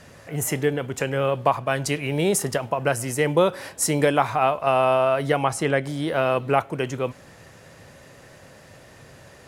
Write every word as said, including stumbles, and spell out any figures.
Insiden bencana bah banjir ini sejak empat belas Disember sehinggalah uh, uh, yang masih lagi uh, berlaku dan juga